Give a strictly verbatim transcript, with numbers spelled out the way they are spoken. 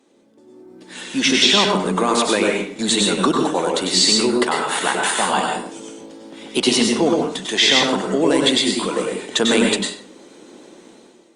You should sharpen the grass blade using a good quality single-cut flat file. It is important to sharpen all edges equally to maintain